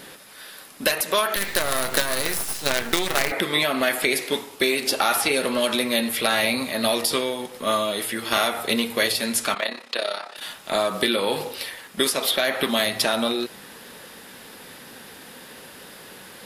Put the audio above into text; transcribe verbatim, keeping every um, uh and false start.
That's about it, uh, guys. Uh, do write to me on my Facebook page, R C Aeromodeling and Flying, and also uh, if you have any questions, comment uh, uh, below. Do subscribe to my channel.